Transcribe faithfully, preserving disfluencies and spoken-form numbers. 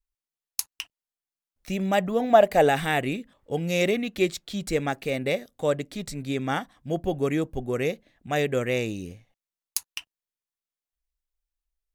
Thim maduong' mar Kalahari ong'ere nikech kite makende kod kit ngima mopogore opogore mayudore e iye.